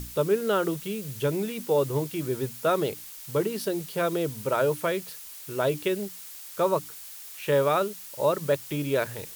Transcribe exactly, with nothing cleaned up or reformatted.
तमिलनाडु की जंगली पौधों की विविधता में बड़ी संख्या में ब्रायोफ़ाइट्स, लाइकेन, कवक, शैवाल और बैक्टीरिया हैं।